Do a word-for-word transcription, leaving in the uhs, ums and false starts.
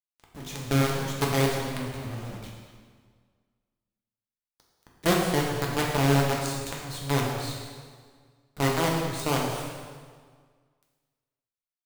which is the